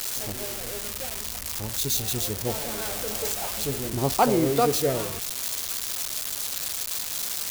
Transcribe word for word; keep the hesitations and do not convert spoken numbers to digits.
好，谢谢谢谢，哦，谢谢，马上啊你到。